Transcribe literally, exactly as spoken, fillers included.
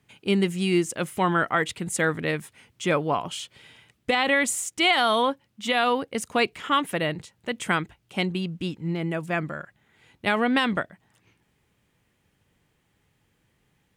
in the views of former arch-conservative Joe Walsh. Better still, Joe is quite confident that Trump can be beaten in November. Now, remember,